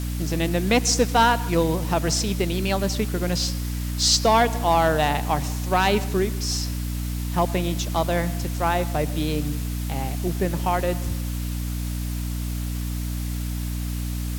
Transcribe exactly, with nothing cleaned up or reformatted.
And in the midst of that, you'll have received an email this week. We're going to start our uh, our Thrive groups, helping each other to thrive by being uh, open-hearted,